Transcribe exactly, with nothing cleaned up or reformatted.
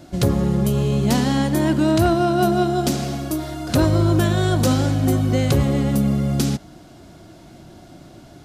미안하고 고마웠는데